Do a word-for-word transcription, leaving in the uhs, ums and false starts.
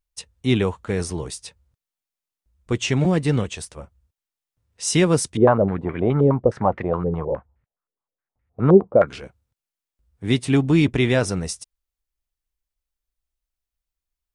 и легкая злость. Почему одиночество? Сева с пьяным удивлением посмотрел на него. Ну как же? Ведь любые привязанности